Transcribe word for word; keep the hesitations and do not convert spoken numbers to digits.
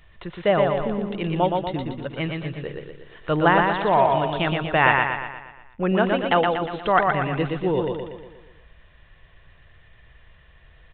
to sell proved in multitudes of instances the last straw on the camel's back, when nothing else would start them this would.